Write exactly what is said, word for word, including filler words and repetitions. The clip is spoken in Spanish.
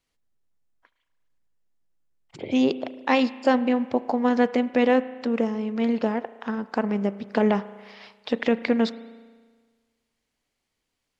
Sí, ahí cambia un poco más la temperatura de Melgar a Carmen de Apicalá. Yo creo que unos